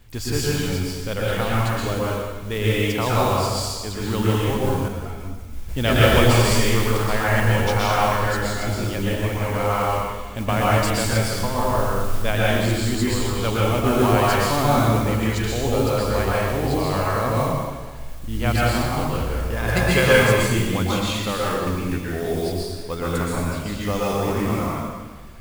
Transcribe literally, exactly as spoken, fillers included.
decisions that are counter to what they tell us is really important. You know, they want to save for retirement or child care expenses, and yet they want to go out and buy an expensive car that uses resources that would otherwise fund when they've just told us their right goals are. Well, you have some conflict there. Yeah, I think that once you start looking at your goals, whether it's on a huge level or even on